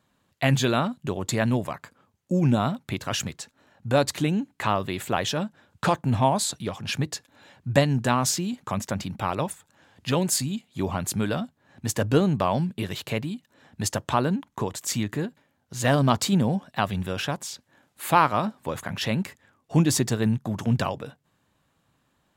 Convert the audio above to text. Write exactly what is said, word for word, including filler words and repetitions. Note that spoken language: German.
Angela Dorothea Nowak, Una Petra Schmidt, Bert Kling Karl W. Fleischer, Cotton Horse Jochen Schmidt, Ben Darcy Konstantin Palow, Jonesy Johannes Müller, Mister Birnbaum Erich Keddy, Mister Pallen Kurt Zielke, Sel Martino Erwin Wirschatz, Fahrer Wolfgang Schenk, Hundesitterin Gudrun Daube.